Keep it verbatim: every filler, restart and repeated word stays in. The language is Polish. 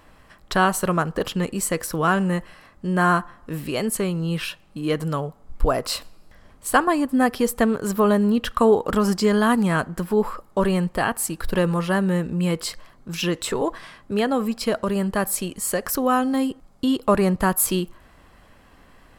Czas romantyczny i seksualny na więcej niż jedną płeć. Sama jednak jestem zwolenniczką rozdzielania dwóch orientacji, które możemy mieć w życiu, mianowicie orientacji seksualnej i orientacji